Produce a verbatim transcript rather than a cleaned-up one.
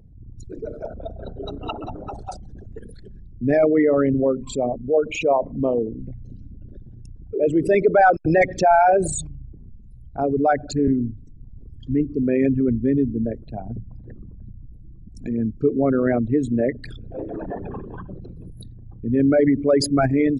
Now we are in workshop, workshop mode. As we think about neckties, I would like to meet the man who invented the necktie and put one around his neck. And then maybe place my hands